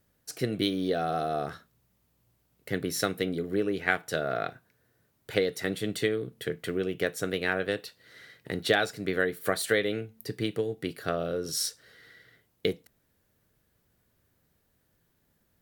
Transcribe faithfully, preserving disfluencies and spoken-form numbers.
can be uh, can be something you really have to pay attention to, to to really get something out of it. And jazz can be very frustrating to people because it